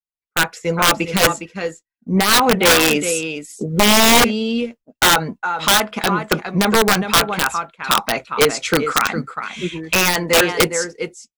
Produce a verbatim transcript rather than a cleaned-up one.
practicing law because, law because nowadays, nowadays we um, um podcast um, the um, number one number podcast, one podcast topic, topic is true is crime, true crime. Mm-hmm. and there's and it's there's it's